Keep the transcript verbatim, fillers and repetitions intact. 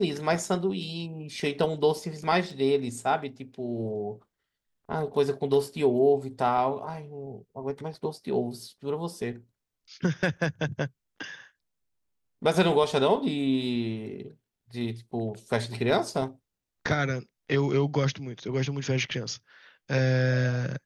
mais sanduíche, ou então doces mais deles, sabe? Tipo, ah, coisa com doce de ovo e tal. Ai, não aguento mais doce de ovo, juro a você. Mas você não gosta não de, de tipo, festa de criança? Cara, eu, eu gosto muito. Eu gosto muito de festa de criança. É,